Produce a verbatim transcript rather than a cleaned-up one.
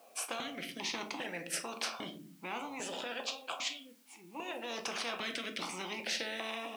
סתם לפני שעתיים אמצא אותם. ואז אני זוכרת שאני חושבת, סיבוב, תלכי הביתה ותחזרי כש...